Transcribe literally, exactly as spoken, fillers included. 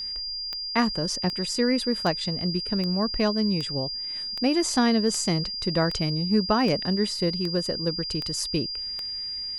Athos, after serious reflection and becoming more pale than usual, made a sign of assent to D'Artagnan, who by it understood he was at liberty to speak.